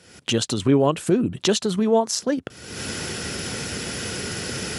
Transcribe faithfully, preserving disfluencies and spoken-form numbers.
just as we want food, just as we want sleep.